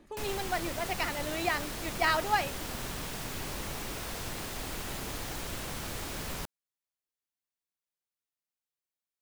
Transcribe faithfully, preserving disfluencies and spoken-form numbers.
พรุ่งนี้มันวันหยุดราชการอะไรหรือยังหยุดยาวด้วย